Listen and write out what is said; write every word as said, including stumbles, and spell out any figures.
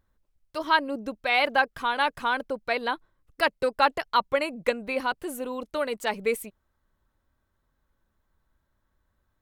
ਤੁਹਾਨੂੰ ਦੁਪਹਿਰ ਦਾ ਖਾਣਾ ਖਾਣ ਤੋਂ ਪਹਿਲਾਂ ਘੱਟੋ ਘੱਟ ਆਪਣੇ ਗੰਦੇ ਹੱਥ ਜ਼ਰੂਰ ਧੋਣੇ ਚਾਹੀਦੇ ਸੀ